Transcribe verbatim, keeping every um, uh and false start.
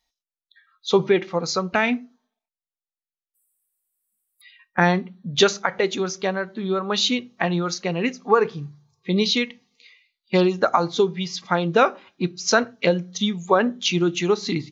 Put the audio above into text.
So wait for some time and just attach your scanner to your machine and your scanner is working. Finish it. Here is the also we find the Epson L three one zero zero series.